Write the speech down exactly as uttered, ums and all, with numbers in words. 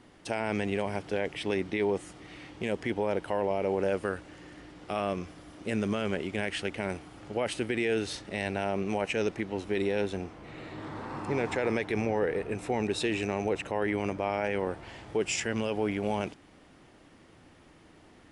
time and you don't have to actually deal with, you know, people at a car lot or whatever um, in the moment. You can actually kind of watch the videos and um, watch other people's videos and, you know, try to make a more informed decision on which car you want to buy or which trim level you want.